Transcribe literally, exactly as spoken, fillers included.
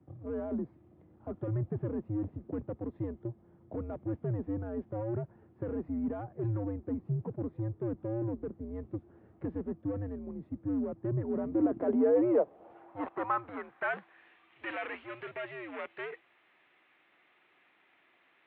reales. Actualmente se recibe el cincuenta por ciento, con la puesta en escena de esta obra se recibirá el noventa y cinco por ciento de todos los vertimientos que se efectúan en el municipio de Iguaté, mejorando la calidad de vida y el tema ambiental de la región del Valle de Iguaté